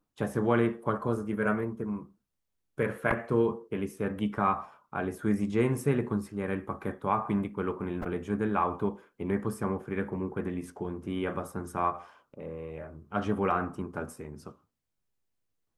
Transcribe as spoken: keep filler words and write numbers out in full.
Cioè, se vuole qualcosa di veramente mh, perfetto e le si addica alle sue esigenze, le consiglierei il pacchetto A, quindi quello con il noleggio dell'auto, e noi possiamo offrire comunque degli sconti abbastanza eh, agevolanti in tal senso.